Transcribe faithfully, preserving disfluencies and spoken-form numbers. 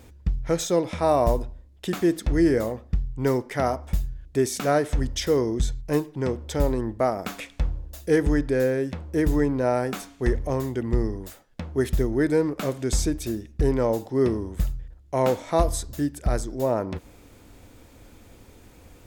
Hustle hard, keep it real, no cap. This life we chose ain't no turning back. Every day, every night, we're on the move, with the rhythm of the city in our groove. Our hearts beat as one.